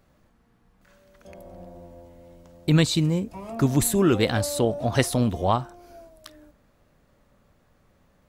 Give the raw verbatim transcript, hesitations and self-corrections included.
Imaginez que vous soulevez un seau en restant droit.